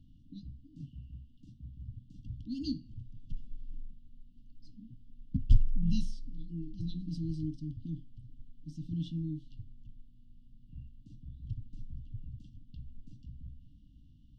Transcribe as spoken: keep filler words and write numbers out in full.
Ini this ini bisa langsung here. It's the finishing move.